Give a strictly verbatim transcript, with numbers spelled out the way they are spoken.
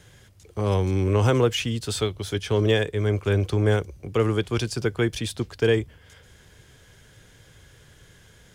Um, mnohem lepší, co se jako svědčilo mně i mým klientům, je opravdu vytvořit si takový přístup, který